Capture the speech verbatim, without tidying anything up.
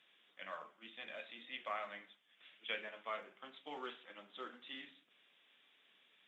in our recent S E C filings, which identify the principal risks and uncertainties